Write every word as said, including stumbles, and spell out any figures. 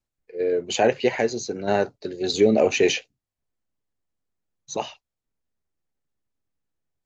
آه، مش عارف ليه حاسس انها تلفزيون او شاشة. صح.